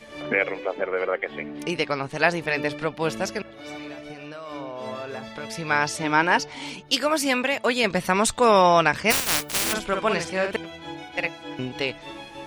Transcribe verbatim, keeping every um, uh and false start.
placer, un placer, de verdad que sí. Y de conocer las diferentes propuestas que nos vas a seguir haciendo las próximas semanas. Y como siempre, oye, empezamos con agenda. ¿Qué nos propones? ¿Qué interesante?